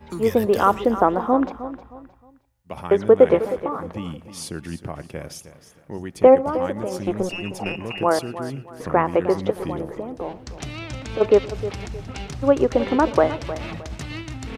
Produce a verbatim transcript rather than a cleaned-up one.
Using the options on the home tab is with a different font. The Surgery Podcast, where we take a behind-the-scenes intimate look at surgery from graphic is just one example. So give what you can come up with.